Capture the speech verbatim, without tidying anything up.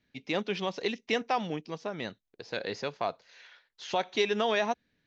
E tenta os lança... Ele tenta muito lançamento. Esse é, esse é o fato. Só que ele não erra.